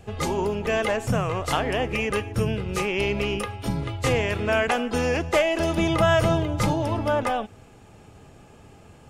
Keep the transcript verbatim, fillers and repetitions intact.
பூங்கலசம் அழகிருக்கும் மேனி தேர் நடந்து தெருவில் வரும் ஊர்வலம்